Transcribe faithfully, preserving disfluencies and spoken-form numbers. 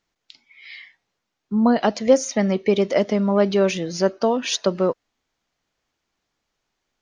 Мы ответственны перед этой молодежью за то, чтобы